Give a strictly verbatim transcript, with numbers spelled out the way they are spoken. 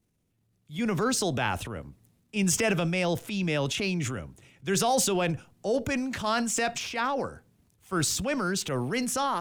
universal bathroom instead of a male-female change room. There's also an open concept shower for swimmers to rinse off